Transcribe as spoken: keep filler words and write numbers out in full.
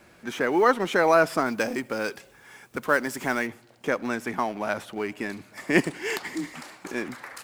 to share. We were going to share last Sunday, but the pregnancy kind of kept Lindsay home last week, and, and